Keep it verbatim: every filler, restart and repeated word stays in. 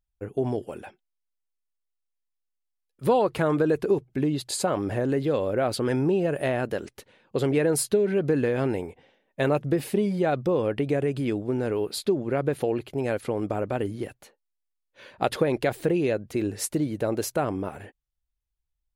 och mål. Vad kan väl ett upplyst samhälle göra som är mer ädelt och som ger en större belöning än att befria bördiga regioner och stora befolkningar från barbariet? Att skänka fred till stridande stammar.